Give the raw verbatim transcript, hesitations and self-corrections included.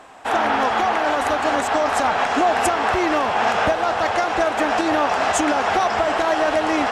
Fanno come nella stagione scorsa lo zampino dell'attaccante argentino sulla Coppa Italia dell'Inter.